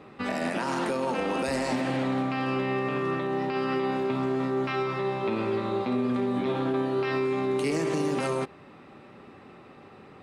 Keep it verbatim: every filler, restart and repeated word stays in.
And I go there.